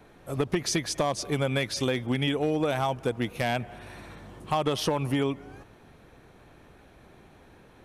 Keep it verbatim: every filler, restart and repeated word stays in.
The Pick Six starts in the next leg. We need all the help that we can. How does Sean Veal